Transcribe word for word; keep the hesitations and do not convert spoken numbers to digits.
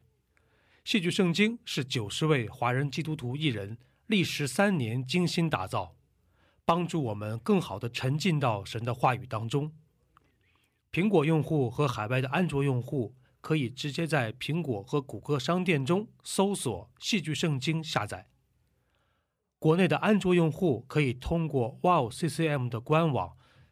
戏剧圣经是九十位华人基督徒艺人历时三年精心打造，帮助我们更好地沉浸到神的话语当中。苹果用户和海外的安卓用户可以直接在苹果和谷歌商店中搜索戏剧圣经下载。国内的安卓用户可以通过 Wow C C M 的官网